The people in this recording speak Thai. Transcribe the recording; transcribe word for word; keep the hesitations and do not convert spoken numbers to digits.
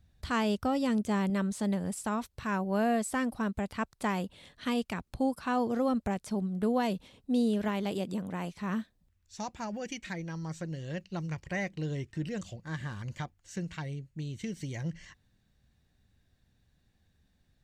ไทยก็ยังจะนำเสนอซอฟต์พาวเวอร์สร้างความประทับใจให้กับผู้เข้าร่วมประชุมด้วยมีรายละเอียดอย่างไรคะซอฟต์พาวเวอร์ที่ไทยนำมาเสนอลำดับแรกเลยคือเรื่องของอาหารครับซึ่งไทยมีชื่อเสียง